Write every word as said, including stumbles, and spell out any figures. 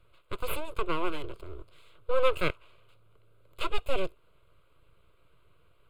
私に多分合わないんだと思う。もうなんか食べてる